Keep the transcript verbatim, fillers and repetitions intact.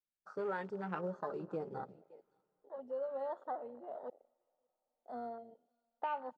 荷兰真的还会好一点呢？我觉得没有好一点。我嗯，大部